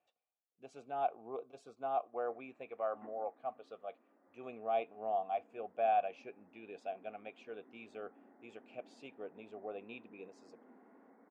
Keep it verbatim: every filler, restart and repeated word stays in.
This is not this is not where we think of our moral compass of like doing right and wrong. I feel bad. I shouldn't do this. I'm going to make sure that these are these are kept secret and these are where they need to be. And this is a